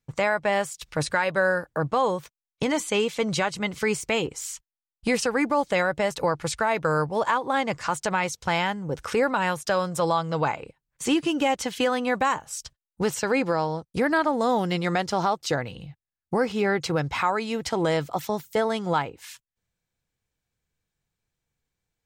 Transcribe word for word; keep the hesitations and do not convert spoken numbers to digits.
a therapist, prescriber, or both in a safe and judgment-free space. Your Cerebral therapist or prescriber will outline a customized plan with clear milestones along the way, so you can get to feeling your best. With Cerebral, you're not alone in your mental health journey. We're here to empower you to live a fulfilling life.